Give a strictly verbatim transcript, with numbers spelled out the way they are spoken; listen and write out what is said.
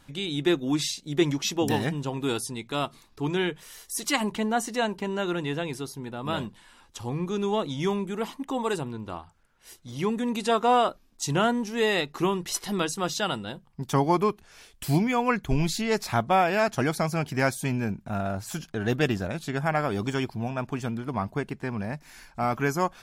이백오십, 이백육십억 네. 원 정도였으니까 돈을 쓰지 않겠나 쓰지 않겠나 그런 예상이 있었습니다만 네. 정근우와 이용규를 한꺼번에 잡는다. 이용균 기자가 지난주에 그런 비슷한 말씀하시지 않았나요? 적어도 두 명을 동시에 잡아야 전력 상승을 기대할 수 있는 아, 수, 레벨이잖아요. 지금 하나가 여기저기 구멍난 포지션들도 많고 했기 때문에 아, 그래서